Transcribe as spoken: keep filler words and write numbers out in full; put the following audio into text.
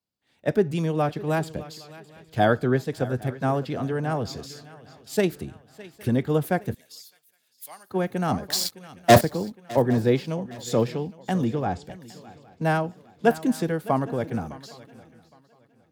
Epidemiological aspects, characteristics of the technology under analysis, safety, clinical effectiveness, pharmacoeconomics, ethical, organizational, social, and legal aspects. Now, let's consider pharmacoeconomics.